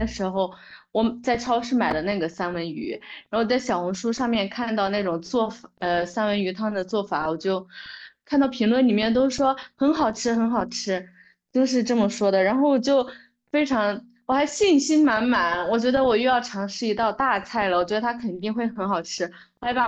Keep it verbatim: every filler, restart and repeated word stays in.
的时候，我在超市买的那个三文鱼，然后在小红书上面看到那种做法呃三文鱼汤的做法，我就看到评论里面都说很好吃，很好吃，就是这么说的。然后我就非常，我还信心满满，我觉得我又要尝试一道大菜了，我觉得它肯定会很好吃，我还把